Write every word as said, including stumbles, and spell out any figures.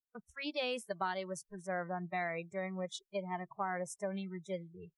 For three days the body was preserved unburied, during which it had acquired a stony rigidity.